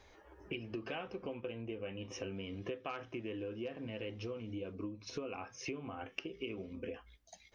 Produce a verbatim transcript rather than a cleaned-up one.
Il ducato comprendeva inizialmente parti delle odierne regioni di Abruzzo, Lazio, Marche e Umbria.